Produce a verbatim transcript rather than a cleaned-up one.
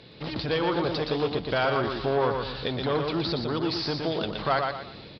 Today we're going to take a look at battery four and go through some really simple and practical